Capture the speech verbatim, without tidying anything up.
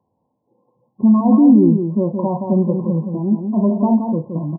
Can I be used to assess indication of a subsystem